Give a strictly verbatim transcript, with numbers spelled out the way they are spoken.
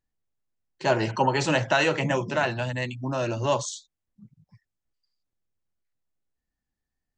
Claro, y es como que es un estadio que es neutral, no es de ninguno de los dos.